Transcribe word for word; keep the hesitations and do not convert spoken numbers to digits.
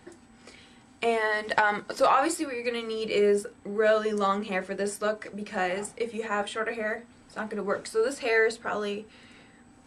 And um, so obviously what you're going to need is really long hair for this look, because if you have shorter hair, it's not going to work. So this hair is probably